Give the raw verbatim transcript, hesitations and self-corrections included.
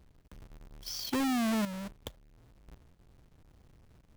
семь минут.